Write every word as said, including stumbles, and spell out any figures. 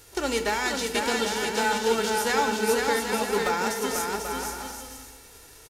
Outra unidade fica no, na rua José Almilcar, no Bastos.